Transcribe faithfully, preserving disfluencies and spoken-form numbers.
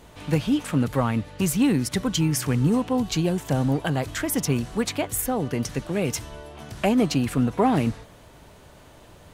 The heat from the brine is used to produce renewable geothermal electricity, which gets sold into the grid. Energy from the brine